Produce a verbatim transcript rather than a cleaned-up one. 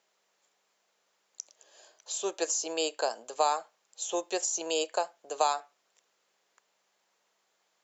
суперсемейка два суперсемейка два